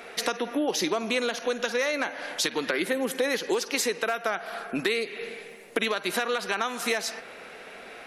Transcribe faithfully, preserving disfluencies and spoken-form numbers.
statu quo, si van bien las cuentas de AENA. ¿Se contradicen ustedes? ¿O es que se trata de privatizar las ganancias